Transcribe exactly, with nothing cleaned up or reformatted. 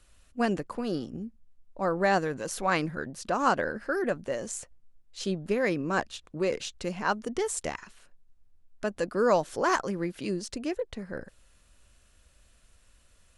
When the queen, or rather the swineherd's daughter, heard of this, she very much wished to have the distaff, but the girl flatly refused to give it to her.